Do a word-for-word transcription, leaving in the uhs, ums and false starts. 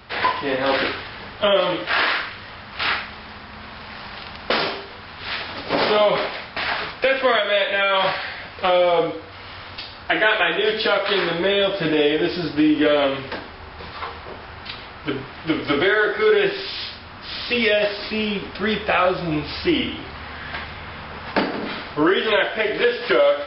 Can't help it. Um, so that's where I'm at now. Um, I got my new chuck in the mail today. This is the um, the, the, the Barracuda C S C three thousand C. The reason I picked this chuck